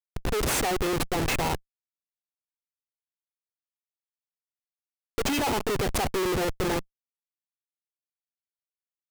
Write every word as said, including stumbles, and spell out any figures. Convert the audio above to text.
Eight-sided one-shot. Vegeta often gets up in the middle of the night.